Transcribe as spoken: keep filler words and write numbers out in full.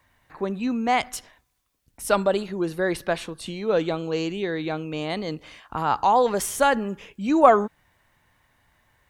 When you met somebody who was very special to you, a young lady or a young man, and uh, all of a sudden you are